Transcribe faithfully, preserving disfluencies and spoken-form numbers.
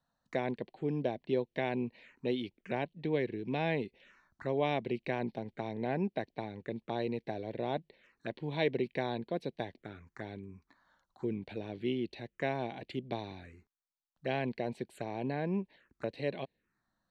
การกับคุณแบบเดียวกันในอีกรัฐด้วยหรือไม่เพราะว่าบริการต่างๆนั้นแตกต่างกันไปในแต่ละรัฐและผู้ให้บริการก็จะแตกต่างกันคุณพลาวีแท็กก้าอธิบายด้านการศึกษานั้นประเทศ